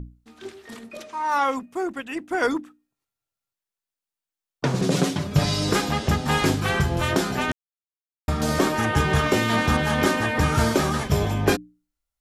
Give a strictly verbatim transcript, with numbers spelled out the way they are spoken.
Oh, poopity poop.